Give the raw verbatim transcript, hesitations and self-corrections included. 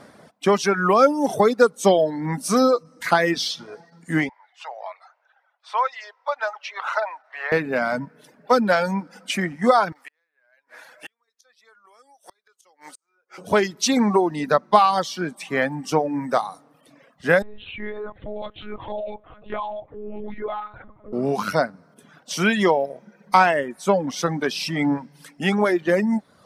就是轮回的种子开始运作了。所以不能去恨别人，不能去怨别人，因为这些轮回的种子会进入你的八识田中的。人学佛之后要无怨无恨，只有爱众生的心，因为人